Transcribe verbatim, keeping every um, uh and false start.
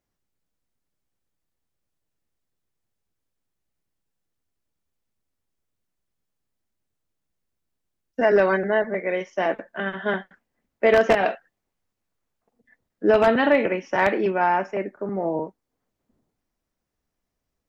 O sea, lo van a regresar, ajá. Pero, o sea, lo van a regresar y va a ser como,